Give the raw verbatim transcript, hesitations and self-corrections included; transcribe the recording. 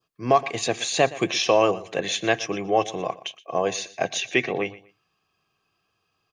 Muck is a sap-rich soil that is naturally waterlogged or is artificially